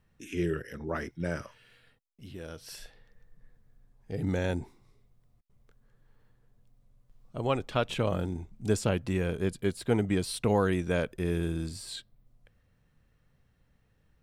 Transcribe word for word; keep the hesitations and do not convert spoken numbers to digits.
here and right now. Yes. Amen. I want to touch on this idea. It's, it's going to be a story that is